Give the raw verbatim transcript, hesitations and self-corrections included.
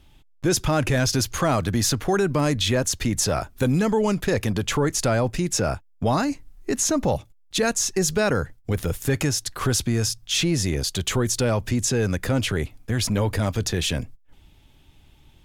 This podcast is proud to be supported by Jets Pizza, the number one pick in Detroit-style pizza. Why? It's simple. Jets is better. With the thickest, crispiest, cheesiest Detroit-style pizza in the country, there's no competition.